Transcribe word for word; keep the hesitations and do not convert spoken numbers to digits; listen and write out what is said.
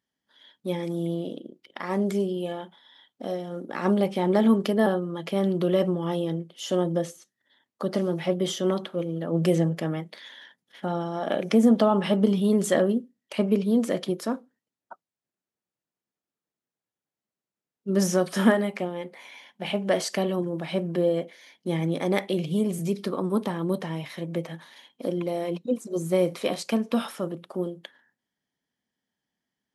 يعني عندي آآ عاملة ك عاملة لهم كده مكان دولاب معيّن للشنط بس، كتر ما باحب الشنط وال والجزم كمان. فالجزم طبعًا باحب الheels أوي، بتحبي الheels أكيد صح؟ بالضبط وأنا كمان، باحب أشكالهم وباحب يعني أنقي الheels دي بتبقى متعة، متعة يخرب بيتها. ال الheels بالذات في أشكال تحفة بتكون.